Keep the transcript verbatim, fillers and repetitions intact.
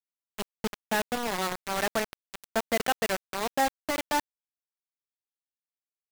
está como a una hora cuarenta minutos cerca, pero no tan cerca